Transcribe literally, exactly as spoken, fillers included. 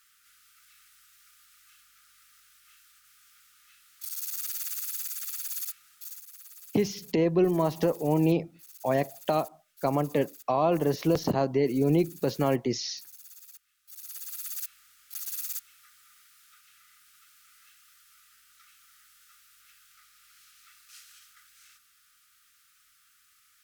His stablemaster Oni Oyakata commented, "All wrestlers have their unique personalities.